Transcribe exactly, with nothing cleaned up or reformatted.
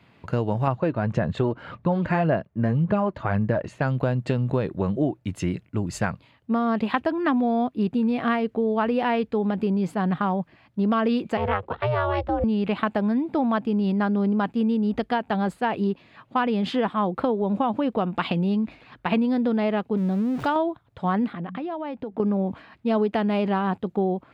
科文化会馆展出，公开了能高团的相关珍贵文物以及录像。嘛，你下等那么一定你爱过，我哩爱多嘛的你三号，你嘛哩在那个哎呀，我多你你下等多嘛的你，那侬你嘛的你你得个当个啥伊花莲市好客文化会馆百年百年人都来啦，个能高团喊哎呀，我多个侬，你为单来啦，多个。